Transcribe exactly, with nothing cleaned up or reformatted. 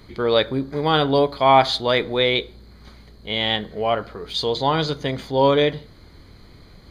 Like we, we wanted low cost, lightweight, and waterproof. So as long as the thing floated,